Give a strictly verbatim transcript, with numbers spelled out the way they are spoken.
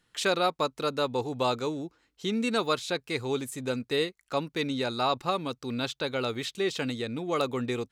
ಅಕ್ಷರ ಪತ್ರದ ಬಹುಭಾಗವು ಹಿಂದಿನ ವರ್ಷಕ್ಕೆ ಹೋಲಿಸಿದಂತೆ ಕಂಪನಿಯ ಲಾಭ ಮತ್ತು ನಷ್ಟಗಳ ವಿಶ್ಲೇಷಣೆಯನ್ನು ಒಳಗೊಂಡಿರುತ್ತದೆ.